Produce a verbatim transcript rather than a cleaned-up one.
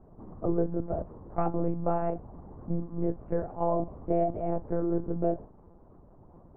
Elizabeth, probably by Mister Halstead after Elizabeth